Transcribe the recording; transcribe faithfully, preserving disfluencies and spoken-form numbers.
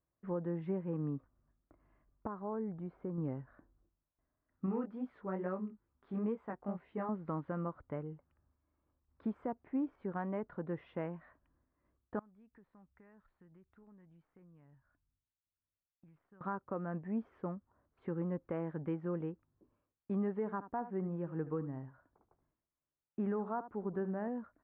Livre de Jérémie. Parole du Seigneur. Maudit soit l'homme qui met sa confiance dans un mortel, qui s'appuie sur un être de chair, tandis que son cœur se détourne du Seigneur. Il sera comme un buisson sur une terre désolée, il ne verra pas venir le bonheur. Il aura pour demeure